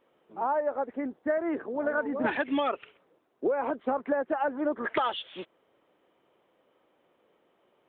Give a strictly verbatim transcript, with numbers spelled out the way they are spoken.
ها هي غادي كاين التاريخ هو اللي غادي يدير واحد مارس واحد شهر ثلاثة ألفين وثلاثطاش.